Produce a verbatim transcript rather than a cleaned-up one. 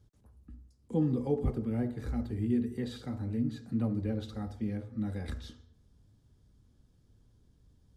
Om de opera te bereiken gaat u hier de eerste straat naar links en dan de derde straat weer naar rechts.